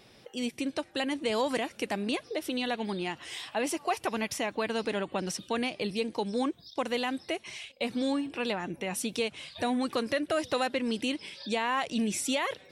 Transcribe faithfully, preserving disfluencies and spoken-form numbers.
y distintos planes de obras que también definió la comunidad. A veces cuesta ponerse de acuerdo, pero cuando se pone el bien común por delante es muy relevante. Así que estamos muy contentos. Esto va a permitir ya iniciar